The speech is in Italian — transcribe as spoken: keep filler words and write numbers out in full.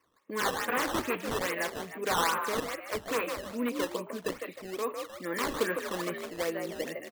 Una frase che gira nella cultura hacker è che l'unico computer sicuro non è quello sconnesso da internet,